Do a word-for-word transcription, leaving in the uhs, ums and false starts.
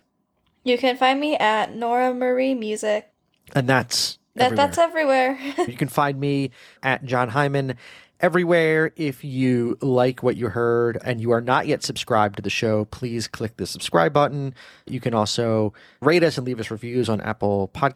You can find me at Nora Marie Music. And that's that, That's everywhere. You can find me at John Hyman everywhere. If you like what you heard and you are not yet subscribed to the show, please click the subscribe button. You can also rate us and leave us reviews on Apple Podcasts.